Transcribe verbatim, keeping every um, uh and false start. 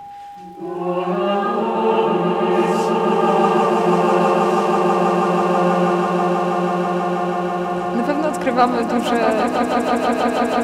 Na pewno odkrywamy duże